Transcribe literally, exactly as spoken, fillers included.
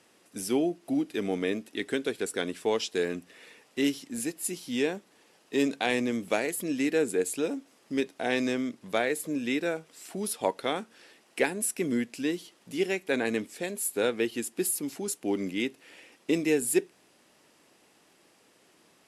so gut im Moment, ihr könnt euch das gar nicht vorstellen. Ich sitze hier in einem weißen Ledersessel mit einem weißen Lederfußhocker, ganz gemütlich, direkt an einem Fenster, welches bis zum Fußboden geht, in der siebten